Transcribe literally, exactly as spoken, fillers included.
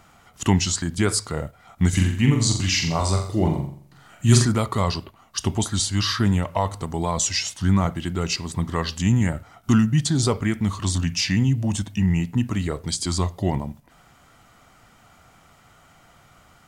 в том числе детская, на Филиппинах запрещена законом. Если докажут, что после совершения акта была осуществлена передача вознаграждения, то любитель запретных развлечений будет иметь неприятности с законом.